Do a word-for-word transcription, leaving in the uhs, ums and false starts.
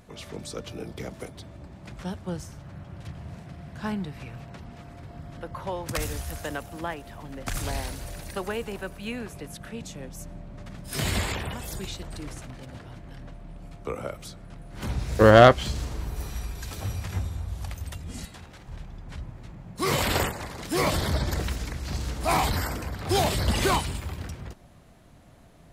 was from such an encampment. That was kind of you. The Coal Raiders have been a blight on this land. The way they've abused its creatures. Perhaps we should do something about them. Perhaps. Perhaps.